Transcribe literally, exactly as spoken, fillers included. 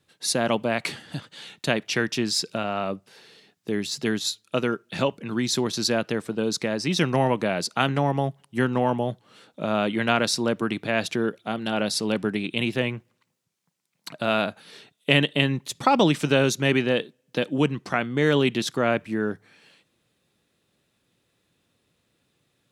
Saddleback type churches. Uh, there's there's other help and resources out there for those guys. These are normal guys. I'm normal. You're normal. Uh, you're not a celebrity pastor. I'm not a celebrity anything. Uh, and and probably for those maybe that, that wouldn't primarily describe your